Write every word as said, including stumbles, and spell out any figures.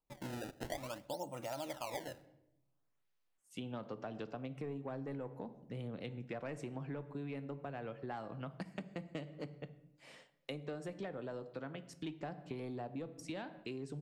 Cuéntamelo un poco, porque ahora me has dejado loco. Sí, no, total, yo también quedé igual de loco. Eh, en mi tierra decimos loco y viendo para los lados, ¿no? Entonces, claro, la doctora me explica que la biopsia es un